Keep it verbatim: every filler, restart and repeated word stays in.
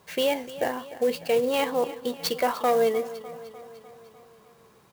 fiesta, whisky añejo y chicas jóvenes.